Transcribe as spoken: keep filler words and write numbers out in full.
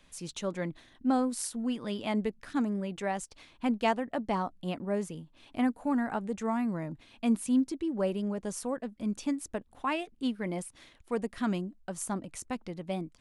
Rosie's children, most sweetly and becomingly dressed, had gathered about Aunt Rosie in a corner of the drawing-room and seemed to be waiting with a sort of intense but quiet eagerness for the coming of some expected event.